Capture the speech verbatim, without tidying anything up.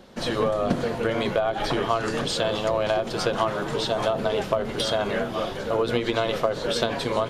To uh, bring me back to one hundred percent, you know, and I have to say one hundred percent, not ninety-five percent. I was maybe ninety-five percent two months